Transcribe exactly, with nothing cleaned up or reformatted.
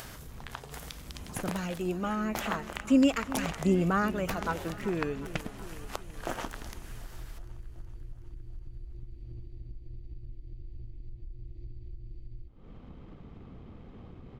สบายดีมากค่ะที่นี่อากาศดีมากเลยค่ะตอนกลางคืน